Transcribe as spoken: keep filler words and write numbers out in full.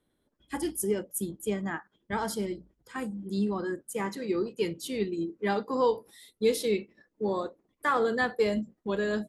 它就只有几间啊，然后而且它离我的家就有一点距离，然后过后也许我到了那边，我的